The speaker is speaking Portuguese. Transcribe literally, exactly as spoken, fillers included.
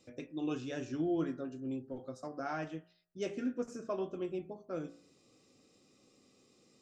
a tecnologia ajuda, então diminuir um pouco a saudade. E aquilo que você falou também que é importante.